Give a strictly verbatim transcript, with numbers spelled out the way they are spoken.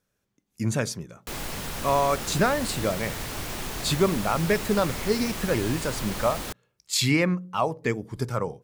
인사했습니다. 어, 지난 시간에 지금 남베트남 헬게이트가 열리지 않습니까? 지엠 아웃되고 쿠데타로